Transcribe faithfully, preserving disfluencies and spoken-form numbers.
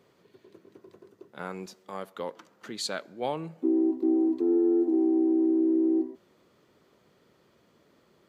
And I've got preset one.